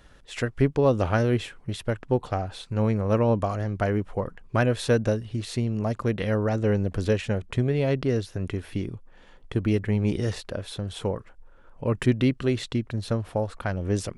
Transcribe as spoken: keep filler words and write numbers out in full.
Strict people of the highly respectable class, knowing a little about him by report, might have said that he seemed likely to err rather in the possession of too many ideas than too few, to be a dreamy ist of some sort, or too deeply steeped in some false kind of ism.